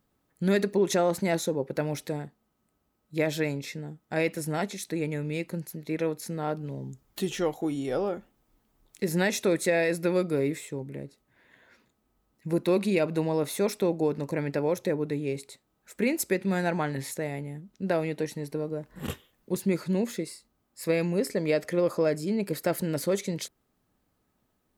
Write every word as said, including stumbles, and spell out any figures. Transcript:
Но это получалось не особо, потому что я женщина, а это значит, что я не умею концентрироваться на одном. Ты чё, охуела? И значит, что у тебя эс дэ вэ гэ, и все, блядь. В итоге я обдумала все, что угодно, кроме того, что я буду есть. В принципе, это мое нормальное состояние. Да, у нее точно эс дэ вэ гэ. Усмехнувшись своим мыслям, я открыла холодильник и, встав на носочки, начала...